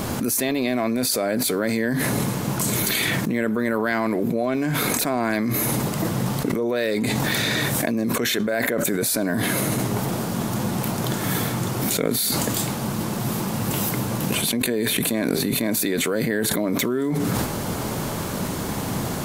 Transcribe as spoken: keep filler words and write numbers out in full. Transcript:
the standing end on this side, so right here. And you're going to bring it around one time, the leg, and then push it back up through the center. So it's, just in case you can't, you can't see, it's right here. It's going through